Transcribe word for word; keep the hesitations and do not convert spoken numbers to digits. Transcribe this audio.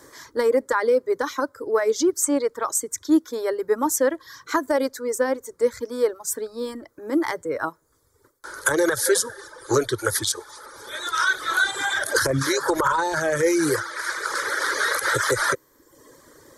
ليرد عليه بضحك ويجيب سيرة رقصة كيكي يلي بمصر حذرت وزارة الداخلية المصريين من أدائها. أنا نفذه وأنتوا تنفذوه، خليكم معاها هي.